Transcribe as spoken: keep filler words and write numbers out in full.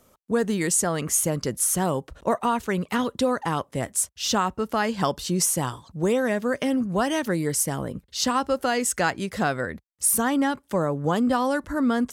Whether you're selling scented soap or offering outdoor outfits, Shopify helps you sell. Wherever and whatever you're selling, Shopify's got you covered. Sign up for a one dollar per month